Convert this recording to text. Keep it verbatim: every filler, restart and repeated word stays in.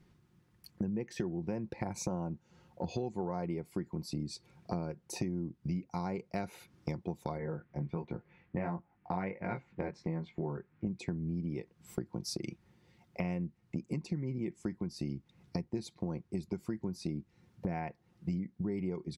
The mixer will then pass on a whole variety of frequencies uh, to the I F amplifier and filter. Now, I F, that stands for intermediate frequency. And the intermediate frequency at this point is the frequency that the radio is